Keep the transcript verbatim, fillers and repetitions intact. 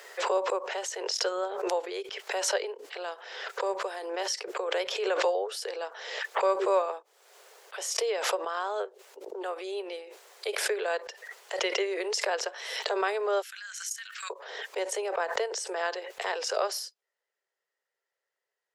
prøver på at passe ind steder, hvor vi ikke passer ind, eller prøver på at have en maske på, der ikke helt er vores, eller prøver på at præstere for meget, når vi egentlig ikke føler, at, at det er det, vi ønsker. Altså, der er mange måder at forlade sig selv på, men jeg tænker bare, at den smerte er altså også